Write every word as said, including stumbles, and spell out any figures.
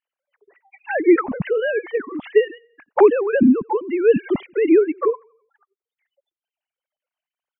Dijo todavía usted, colaborando con diversos periódicos.